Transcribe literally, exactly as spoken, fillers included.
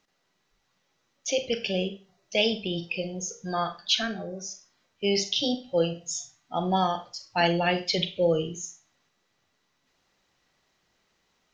Typically, day beacons mark channels whose key points are marked by lighted buoys.